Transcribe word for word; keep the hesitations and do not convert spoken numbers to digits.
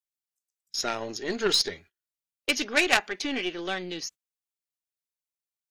Sounds interesting. It's a great opportunity to learn new